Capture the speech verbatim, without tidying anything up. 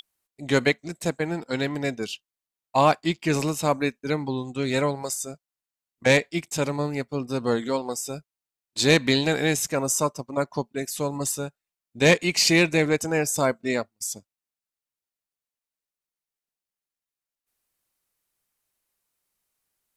Göbekli Tepe'nin önemi nedir? A. İlk yazılı tabletlerin bulunduğu yer olması. B. İlk tarımın yapıldığı bölge olması. C. Bilinen en eski anıtsal tapınak kompleksi olması. D. İlk şehir devletine ev sahipliği yapması.